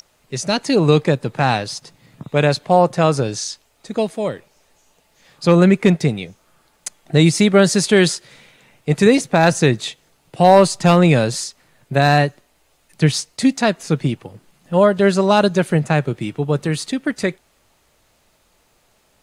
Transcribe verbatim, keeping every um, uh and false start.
is not to look at the past, but as Paul tells us, to go forward. So let me continue. Now you see, brothers and sisters, in today's passage, Paul's telling us that there's two types of people, or there's a lot of different type of people, but there's two particular